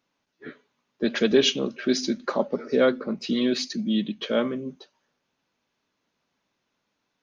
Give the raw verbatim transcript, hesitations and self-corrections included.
The traditional twisted copper pair continues to be determined.